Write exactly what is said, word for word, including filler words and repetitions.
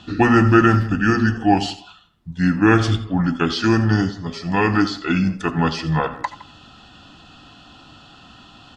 Se pueden ver en periódicos diversas publicaciones nacionales e internacionales.